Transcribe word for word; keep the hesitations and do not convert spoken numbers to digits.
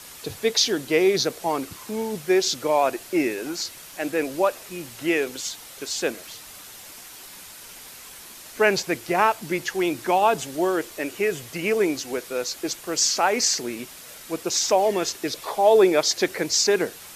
to fix your gaze upon who this God is and then what he gives to sinners. Friends, the gap between God's worth and his dealings with us is precisely what the psalmist is calling us to consider.